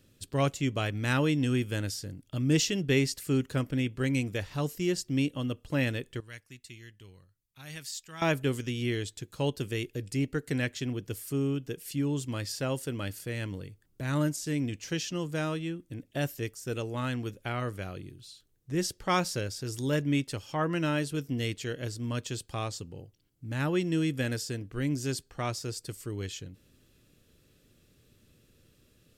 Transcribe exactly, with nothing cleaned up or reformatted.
is brought to you by Maui Nui Venison, a mission-based food company bringing the healthiest meat on the planet directly to your door. I have strived over the years to cultivate a deeper connection with the food that fuels myself and my family, balancing nutritional value and ethics that align with our values. This process has led me to harmonize with nature as much as possible. Maui Nui Venison brings this process to fruition.